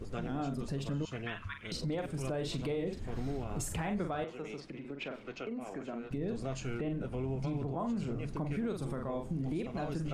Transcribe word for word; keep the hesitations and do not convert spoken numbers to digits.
Bezeichnung mehr fürs gleiche Geld ist kein Beweis, dass das für die Wirtschaft insgesamt gilt, denn die Branche, Computer zu verkaufen, lebt natürlich